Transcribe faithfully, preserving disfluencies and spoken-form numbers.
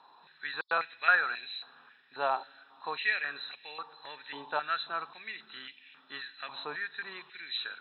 Without violence, the coherent support of the international community is absolutely crucial.